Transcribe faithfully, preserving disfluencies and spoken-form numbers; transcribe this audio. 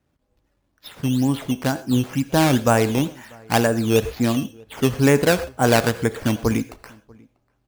Su música incita al baile, a la diversión, sus letras a la reflexión política.